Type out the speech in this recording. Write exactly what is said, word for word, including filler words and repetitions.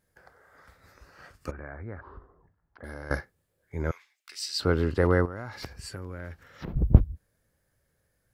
But uh, yeah, uh, you know, this is what the way we're at. So uh,